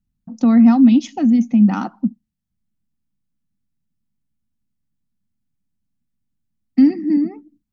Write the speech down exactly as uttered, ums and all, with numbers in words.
ator realmente fazia stand-up? Uhum.